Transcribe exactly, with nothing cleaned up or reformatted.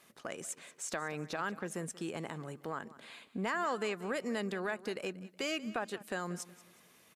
Place, starring John Krasinski and Emily Blunt. Now they've written and directed a big budget film